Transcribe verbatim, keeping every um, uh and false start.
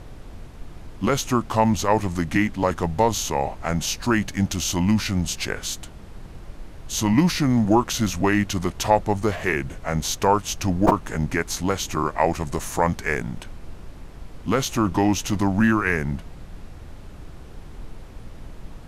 Lester comes out of the gate like a buzzsaw and straight into Solution's chest. Solution works his way to the top of the head and starts to work and gets Lester out of the front end. Lester goes to the rear end,